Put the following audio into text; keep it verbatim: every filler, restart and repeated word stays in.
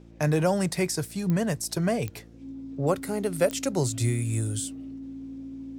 and it only takes a few minutes to make. What kind of vegetables do you use?